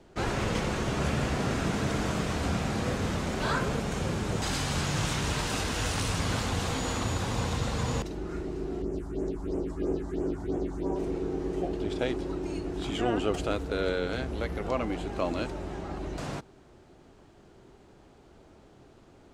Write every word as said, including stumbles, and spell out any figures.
God, het is heet. Als die zon zo staat, uh, hè, lekker warm is het dan, hè.